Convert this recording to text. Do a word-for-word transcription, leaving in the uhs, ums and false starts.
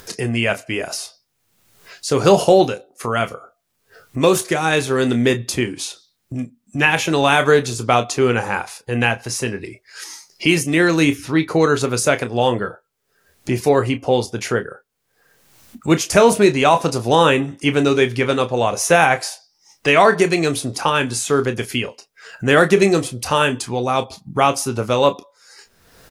in the F B S. So he'll hold it forever. Most guys are in the mid twos. N- national average is about two and a half in that vicinity. He's nearly three quarters of a second longer before he pulls the trigger, which tells me the offensive line, even though they've given up a lot of sacks, they are giving him some time to survey the field. And they are giving him some time to allow routes to develop